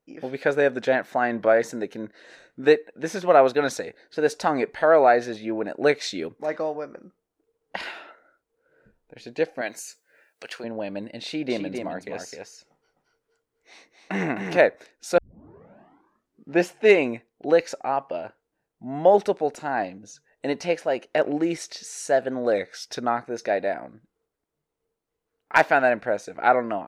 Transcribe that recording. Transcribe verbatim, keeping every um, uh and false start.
Well, because they have the giant flying bison that can... That This is what I was going to say. So this tongue, it paralyzes you when it licks you. Like all women. There's a difference between women and she-demons, she-demons Marcus. Marcus. Okay, so this thing licks Appa multiple times, and it takes like at least seven licks to knock this guy down. I found that impressive. I don't know.